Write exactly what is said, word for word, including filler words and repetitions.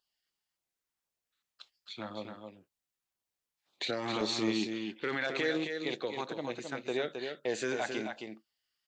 Claro. Claro, sí. Pero mira que el, el cojote que metiste anterior, ese aquí, aquí